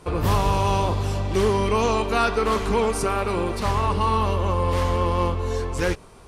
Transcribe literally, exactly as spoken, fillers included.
نور و قدر و کوثر و طه